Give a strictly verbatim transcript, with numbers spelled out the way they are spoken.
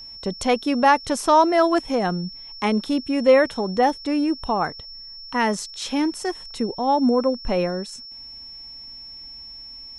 to take you back to Sawmill with him, and keep you there till death do you part, as chanceth to all mortal pairs.